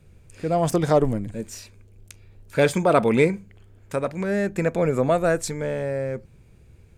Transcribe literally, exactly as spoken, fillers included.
Και να είμαστε όλοι χαρούμενοι. Έτσι. Ευχαριστούμε πάρα πολύ. Θα τα πούμε την επόμενη εβδομάδα έτσι με